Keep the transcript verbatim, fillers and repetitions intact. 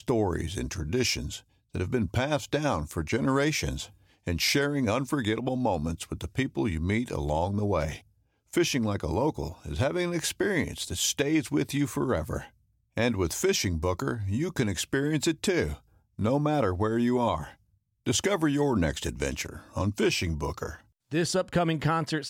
stories and traditions that have been passed down for generations, and sharing unforgettable moments with the people you meet along the way. Fishing like a local is having an experience that stays with you forever. And with Fishing Booker, you can experience it too, no matter where you are. Discover your next adventure on Fishing Booker. This upcoming concert